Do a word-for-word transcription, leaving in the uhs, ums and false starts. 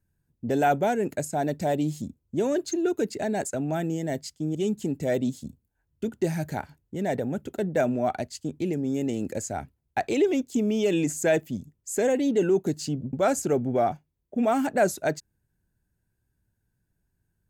da labarin ƙasa na tarihi. Yawancin lokaci ana tsammani yana cikin yankin tarihi, duk da haka yana da matuƙar damuwa a cikin ilimin yanayin ƙasa. A ilimin kimiyyar lissafi, sarari da lokaci ba su rabu ba, kuma an haɗa su a